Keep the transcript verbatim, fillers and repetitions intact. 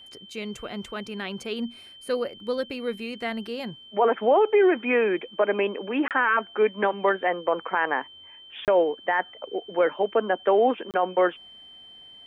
June in twenty nineteen. So will it be reviewed then again? Well, it will be reviewed, but I mean, we have good numbers in Buncrana. So that we're hoping that those numbers